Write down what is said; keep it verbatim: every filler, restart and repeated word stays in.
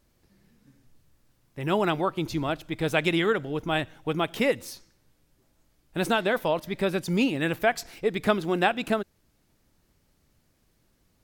They know when I'm working too much because I get irritable with my with my kids. And it's not their fault, it's because it's me. And it affects, it becomes, when that becomes